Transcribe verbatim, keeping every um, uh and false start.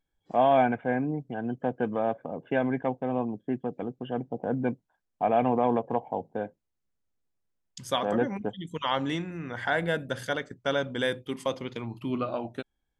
اه يعني فاهمني، يعني انت هتبقى في في امريكا وكندا والمكسيك، فانت لسه مش عارف هتقدم على انهي دوله تروحها وبتاع. بس اعتقد فلسه. ممكن يكونوا عاملين حاجه تدخلك الثلاث بلاد طول فتره البطوله او كده.